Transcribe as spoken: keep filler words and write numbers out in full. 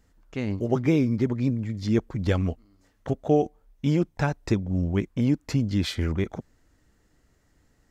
ubwenge bw'ibyo ugiye kujyamo, kuko iyo utateguwe, iyo utigishijwe